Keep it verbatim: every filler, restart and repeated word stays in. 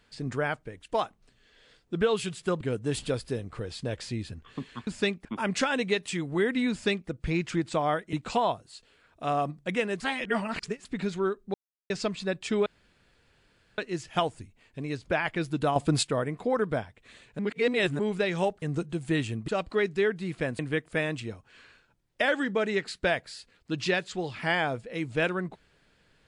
in draft picks. But the Bills should still be good. This just in, Chris, next season. You think I'm trying to get to where do you think the Patriots are? Because, um, again, it's, it's because we're well, the assumption that Tua is healthy and he is back as the Dolphins starting quarterback. And we gave me a move they hope in the division to upgrade their defense in Vic Fangio. Everybody expects the Jets will have a veteran